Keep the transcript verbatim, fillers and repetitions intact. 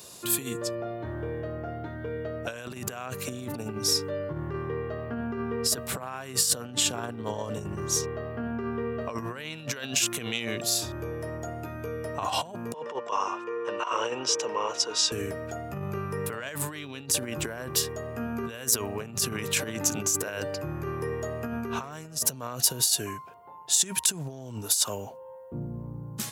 feet. Early dark evenings, surprise sunshine mornings, a rain-drenched commute, a hot bubble bath and Heinz tomato soup. For every wintry dread, there's a wintry treat instead. Heinz tomato soup, soup to warm the soul.